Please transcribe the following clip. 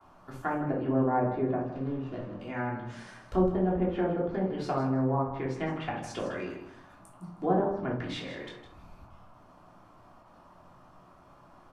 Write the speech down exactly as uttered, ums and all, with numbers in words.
friend that you arrived to your destination and posting a picture of the plant you saw on your walk to your Snapchat story. What else might be shared?